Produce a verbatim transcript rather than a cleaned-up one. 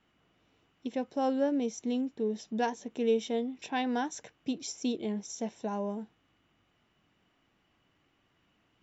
if your problem is linked to blood circulation try musk peach seed and safflower